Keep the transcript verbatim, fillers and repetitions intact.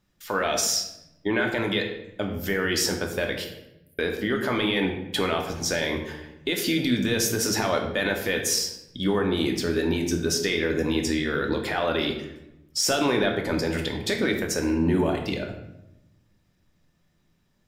for us, you're not going to get a very sympathetic. If you're coming into an office and saying, if you do this, this is how it benefits your needs or the needs of the state or the needs of your locality, suddenly that becomes interesting, particularly if it's a new idea.